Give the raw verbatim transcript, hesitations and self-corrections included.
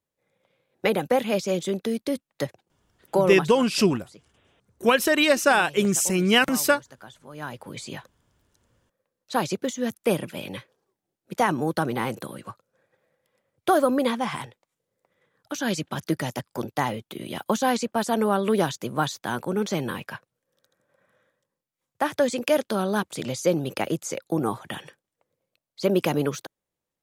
Meidän perheeseen syntyi tyttö. De Don Shula. ¿Cuál sería esa enseñanza? Kasvoi aikuisia. Saisi pysyä terveenä. Mitään muuta minä en toivo. Toivon minä vähän. Osaisipa tykätä kun täytyy ja osaisipa sanoa lujasti vastaan kun on sen aika. Tahtoisin kertoa lapsille sen, mikä itse unohdan. Se, mikä minusta